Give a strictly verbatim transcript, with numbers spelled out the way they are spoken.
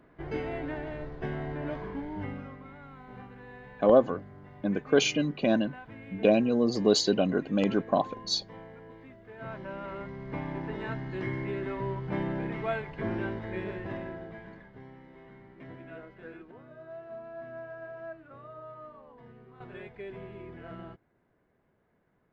However, in the Christian canon, Daniel is listed under the major prophets.